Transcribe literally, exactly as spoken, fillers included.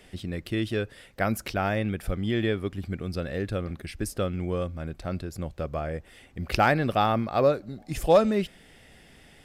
in der Kirche, ganz klein, mit Familie, wirklich mit unseren Eltern und Geschwistern nur. Meine Tante ist noch dabei, im kleinen Rahmen, aber ich freue mich.